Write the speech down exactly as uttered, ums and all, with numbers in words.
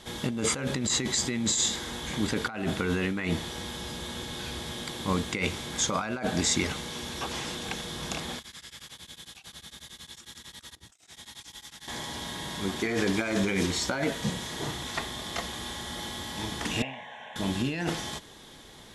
and the thirteen sixteenths with a caliper, the remain. Okay, so I like this here. Okay, the guide rail is tight. Okay, from here